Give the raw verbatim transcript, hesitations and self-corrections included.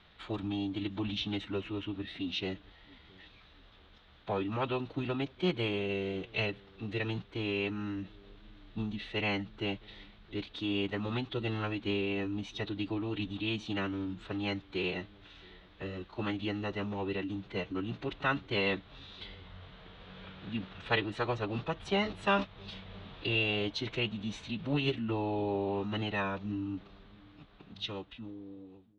formi delle bollicine sulla sua superficie. Poi il modo in cui lo mettete è veramente mh, indifferente, perché dal momento che non avete mischiato dei colori di resina non fa niente eh, come vi andate a muovere all'interno. L'importante è di fare questa cosa con pazienza e cercare di distribuirlo in maniera mh, diciamo più